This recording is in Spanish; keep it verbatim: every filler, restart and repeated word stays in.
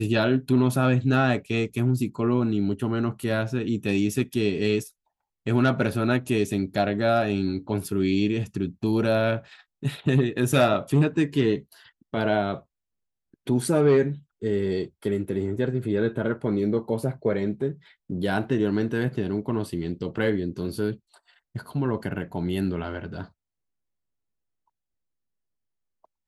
ya tú no sabes nada de qué, qué es un psicólogo, ni mucho menos qué hace, y te dice que es, es una persona que se encarga en construir estructuras. O sea, fíjate que para tú saber eh, que la inteligencia artificial está respondiendo cosas coherentes, ya anteriormente debes tener un conocimiento previo. Entonces, es como lo que recomiendo, la verdad.